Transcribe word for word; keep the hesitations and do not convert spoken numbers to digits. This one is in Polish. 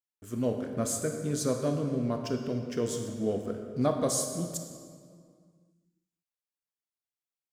w nogę. Następnie zadano mu maczetą cios w głowę. Napastnicy